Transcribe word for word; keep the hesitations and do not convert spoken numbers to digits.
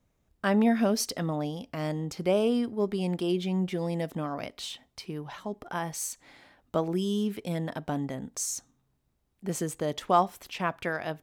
I'm your host, Emily, and today we'll be engaging Julian of Norwich to help us believe in abundance. This is the twelfth chapter of